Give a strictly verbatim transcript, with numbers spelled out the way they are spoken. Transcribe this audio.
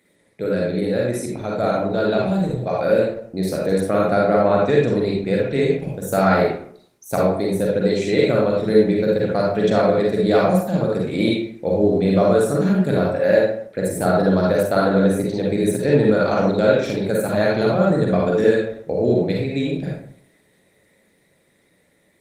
dollar million रिसिभागा मुदा laban bab New South Wales प्रांता ग्रामाध्यक्ष Dominic पेर्टे प्रसाय south vendor प्रदेशයේ ගමතුරේ විකතට පත් ප්‍රජාව වෙත ගිය අවස්ථාවකදී ඔහු මේ බව සඳහන් කළ අතර ප්‍රතිසාධන මධ්‍යස්ථානවල සිටින පිරිසට මෙම අරුමුදල් ක්ෂණික සහායක් ලබා දෙන බවද ඔහු මෙහිදී